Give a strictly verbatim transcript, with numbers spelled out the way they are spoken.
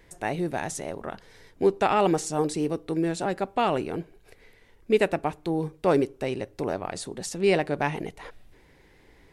tai hyvää seuraa. Mutta Almassa on siivottu myös aika paljon. Mitä tapahtuu toimittajille tulevaisuudessa? Vieläkö vähennetään?